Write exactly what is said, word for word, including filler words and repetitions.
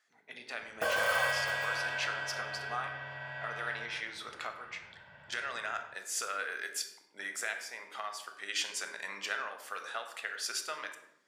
Anytime you mention costs, of course, insurance comes to mind. Are there any issues with coverage? Generally not. It's uh, it's the exact same cost for patients, and in general for the healthcare system. It's